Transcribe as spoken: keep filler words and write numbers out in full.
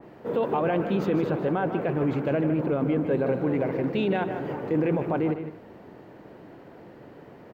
Habrán quince mesas temáticas, nos visitará el ministro de Ambiente de la República Argentina, tendremos paneles...